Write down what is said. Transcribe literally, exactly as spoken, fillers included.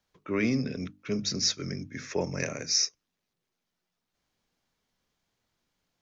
Green and crimson swimming before my eyes.